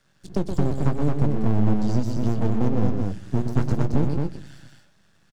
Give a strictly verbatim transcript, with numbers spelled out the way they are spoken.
Peut-être que comme disait Sylvie Goldman, notre Vertebratek,